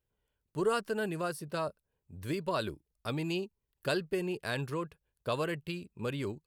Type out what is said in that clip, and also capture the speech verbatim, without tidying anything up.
పురాతన నివాసిత ద్వీపాలు అమిని, కల్పేని ఆండ్రోట్, కవరట్టి మరియు